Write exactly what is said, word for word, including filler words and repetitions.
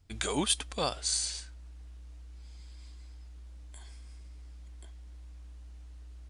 Ghost Bus.